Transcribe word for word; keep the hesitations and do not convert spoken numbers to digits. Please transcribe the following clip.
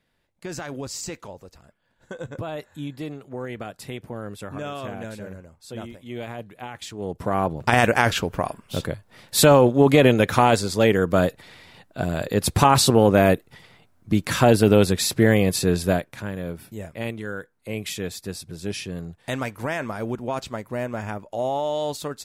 because I was sick all the time. But you didn't worry about tapeworms or heart no, attacks? No, no, no, no, no. So you, you had actual problems? I had actual problems. Okay. So we'll get into causes later, but uh, it's possible that because of those experiences, that kind of, yeah. and your anxious disposition. And my grandma, I would watch my grandma have all sorts,